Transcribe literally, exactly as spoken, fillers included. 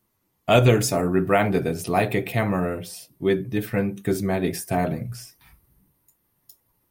Others are rebranded as Leica cameras with different cosmetic stylings.